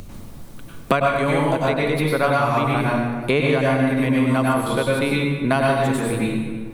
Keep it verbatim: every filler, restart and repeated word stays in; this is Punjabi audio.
ਪਰ ਕਿਉਂ ਅਤੇ ਕਿਸ ਤਰ੍ਹਾਂ ਹਾਵੀ ਹਨ, ਇਹ ਜਾਣਨ ਦੀ ਮੈਨੂੰ ਨਾ ਫੁਰਸਤ ਸੀ ਨਾ ਦਿਲਚਸਪੀ।